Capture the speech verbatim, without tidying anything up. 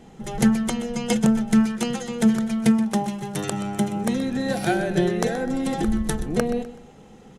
ميلي عليا ميلي